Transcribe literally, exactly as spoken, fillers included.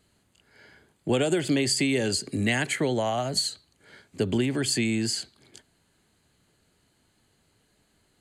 What others may see as natural laws, the believer sees